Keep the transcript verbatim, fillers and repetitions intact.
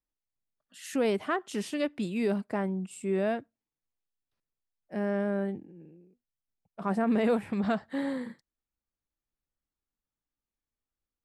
水它只是个比喻，感觉，嗯、好像没有什么